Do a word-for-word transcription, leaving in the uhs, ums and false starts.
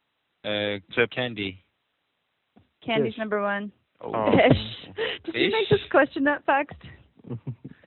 Uh, Clip. Candy. Candy's Fish. Number one. Oh. Fish. Did Fish? You make this question up, Fox?